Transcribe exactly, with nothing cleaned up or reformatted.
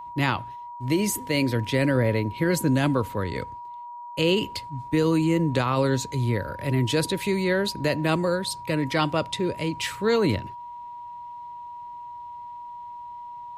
Now, these things are generating, here's the number for you, eight billion dollars a year. And in just a few years, that number's going to jump up to a trillion.